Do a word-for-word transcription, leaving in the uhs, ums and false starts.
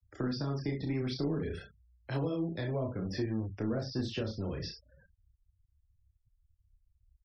for a soundscape to be restorative. Hello and welcome to The Rest Is Just Noise.